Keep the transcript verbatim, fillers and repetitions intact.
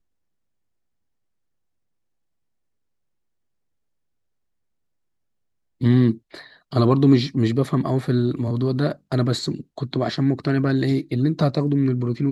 امم انا برضو مش مش بفهم قوي في الموضوع ده، انا بس كنت عشان مقتنع بقى اللي ايه اللي انت هتاخده من البروتين